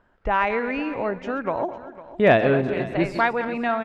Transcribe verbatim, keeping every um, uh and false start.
diary or journal. Yeah, it was. It, this, Why would we know